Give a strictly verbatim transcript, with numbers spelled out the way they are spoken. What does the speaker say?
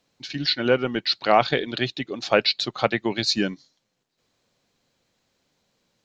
viel schneller damit, Sprache in richtig und falsch zu kategorisieren.